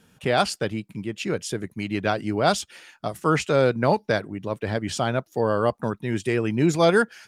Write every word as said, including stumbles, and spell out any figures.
that he can get you at civic media dot U S. Uh, first, uh, note that we'd love to have you sign up for our Up North News Daily newsletter.